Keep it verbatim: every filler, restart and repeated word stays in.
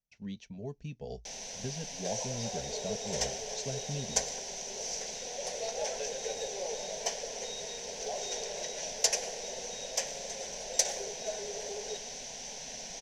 To reach more people, visit walkingingrace.org slash media.